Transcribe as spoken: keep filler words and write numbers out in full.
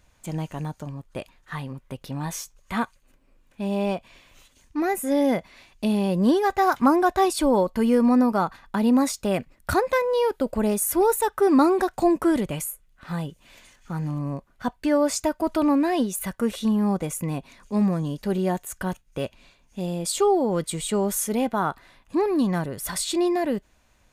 じゃないかなと思って、はい、持ってきました。えー、まず、えー、新潟漫画大賞というものがありまして、簡単に言うとこれ創作漫画コンクールです。はい。あの発表したことのない作品をですね、主に取り扱って、えー、賞を受賞すれば本になる、冊子になる